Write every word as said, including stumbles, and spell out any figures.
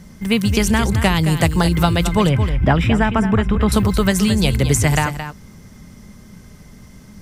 Dvě vítězná utkání, tak mají dva matchboly. Další zápas bude tuto sobotu ve Zlíně, kde by se hrál